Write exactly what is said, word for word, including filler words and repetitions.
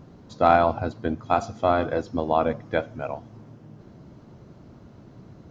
style has been classified as melodic death metal.